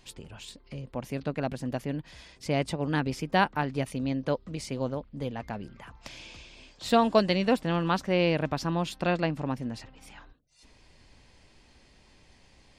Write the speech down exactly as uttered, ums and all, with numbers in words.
tiros. Eh, por cierto, que la presentación se ha hecho con una visita al yacimiento visigodo de la Cabilda. Son contenidos, tenemos más que repasamos tras la información de servicio.